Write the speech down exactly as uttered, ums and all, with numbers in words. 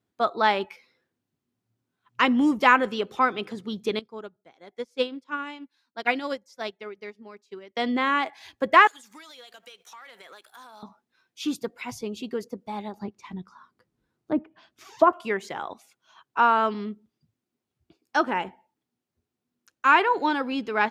but like I moved out of the apartment because we didn't go to bed at the same time. Like I know it's like there there's more to it than that, but that was really like a big part of it. Like, oh, she's depressing. She goes to bed at like ten o'clock. Like, fuck yourself. Um, okay. I don't want to read the rest